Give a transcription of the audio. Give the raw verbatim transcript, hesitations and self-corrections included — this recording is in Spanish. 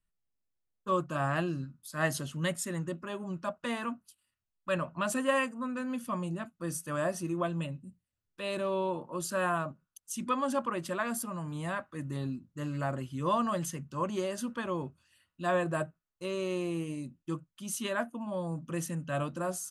Total, o sea, eso es una excelente pregunta, pero bueno, más allá de dónde es mi familia, pues te voy a decir igualmente, pero, o sea, sí podemos aprovechar la gastronomía pues del- de la región o el sector y eso, pero la verdad, eh, yo quisiera como presentar otras